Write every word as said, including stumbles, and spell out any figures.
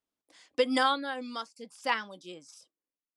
Banana and mustard sandwiches.